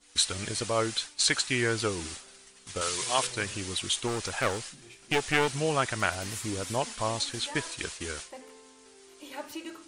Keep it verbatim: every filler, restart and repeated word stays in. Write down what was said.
Livingstone is about sixty years old, though after he was restored to health, he appeared more like a man who had not passed his fiftieth year.